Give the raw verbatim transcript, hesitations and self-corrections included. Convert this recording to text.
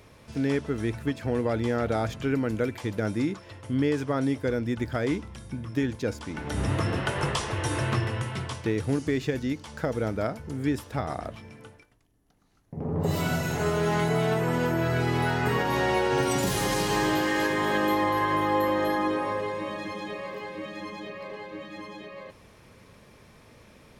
ਨੇ ਭਵਿੱਖ ਵਿੱਚ ਹੋਣ ਵਾਲੀਆਂ ਰਾਸ਼ਟਰ ਮੰਡਲ ਖੇਡਾਂ ਦੀ ਮੇਜ਼ਬਾਨੀ ਕਰਨ ਦੀ ਦਿਖਾਈ ਦਿਲਚਸਪੀ। ਤੇ ਹੁਣ ਪੇਸ਼ ਹੈ ਜੀ ਖਬਰਾਂ ਦਾ ਵਿਸਥਾਰ।